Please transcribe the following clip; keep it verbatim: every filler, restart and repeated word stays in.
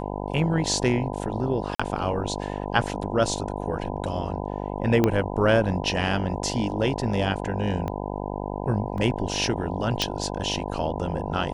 Amory stayed for little half hours after the rest of the court had gone, and they would have bread and jam and tea late in the afternoon, or maple sugar lunches, as she called them, at night.